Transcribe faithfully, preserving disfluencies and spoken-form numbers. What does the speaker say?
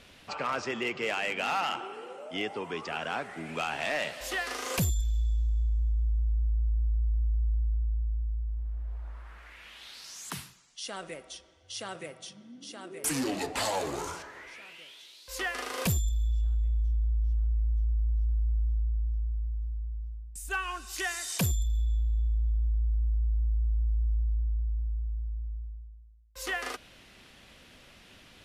कहां से लेके आएगा, ये तो बेचारा गूंगा है। Savage, savage, savage. Feel the power. Sound check.